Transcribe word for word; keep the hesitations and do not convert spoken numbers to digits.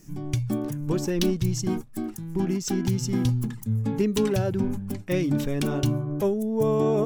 Você me disse, polícia disse, de embolado é infernal. Oh, oh,